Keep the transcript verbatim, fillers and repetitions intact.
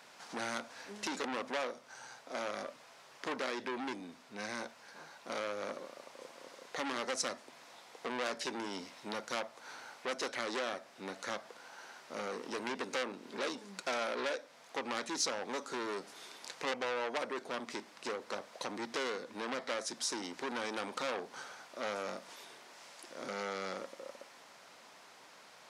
นะฮะที่กำหนดว่าผู้ใดดูหมิ่นนะฮะพระมหากษัตริย์องค์ราชินีนะครับรัชทายาทนะครับอย่างนี้เป็นต้นและและกฎหมายที่สองก็คือพรบว่าด้วยความผิดเกี่ยวกับคอมพิวเตอร์ในมาตราสิบสี่ผู้ใดนำเข้า